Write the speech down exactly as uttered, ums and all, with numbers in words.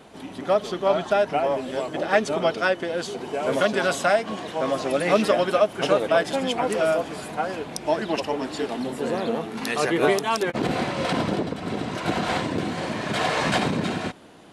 Sie gab es sogar mit Seitenwagen, ja, mit eins Komma drei P S. Dann könnt ihr das zeigen. Haben sie aber wieder abgeschafft, weil es nicht mehr äh, war überstrapaziert. Ja,